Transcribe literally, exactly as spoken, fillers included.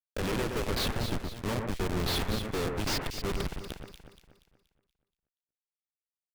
à l'élaboration du plan d'évaluation de risque.